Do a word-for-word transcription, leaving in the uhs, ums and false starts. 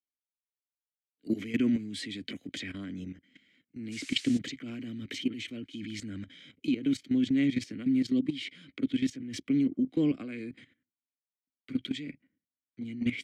Uvědomuju si, že trochu přeháním. Nejspíš tomu přikládám příliš velký význam. Je dost možné, že se na mě zlobíš, protože jsem nesplnil úkol, ale protože mě nechceš